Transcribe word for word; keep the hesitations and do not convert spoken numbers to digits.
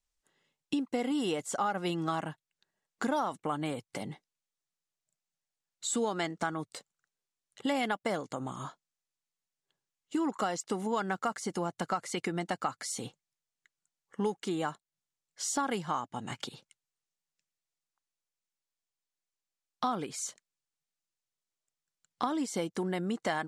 Imperiets arvingar, gravplaneten. Suomentanut Leena Peltomaa. Julkaistu vuonna kaksituhattakaksikymmentäkaksi. Lukija Sari Haapamäki. Alice. Alice ei tunne mitään